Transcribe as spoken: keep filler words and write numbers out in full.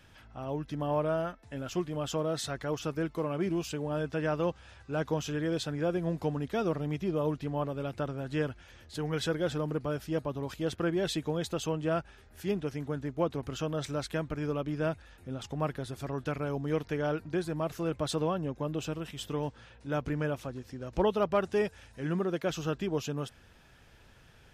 a última hora, en las últimas horas a causa del coronavirus, según ha detallado la Consellería de Sanidad en un comunicado remitido a última hora de la tarde de ayer. Según el Sergas, el hombre padecía patologías previas y con estas son ya ciento cincuenta y cuatro personas las que han perdido la vida en las comarcas de Ferrolterra, Eume y Ortegal desde marzo del pasado año, cuando se registró la primera fallecida. Por otra parte, el número de casos activos en nuestra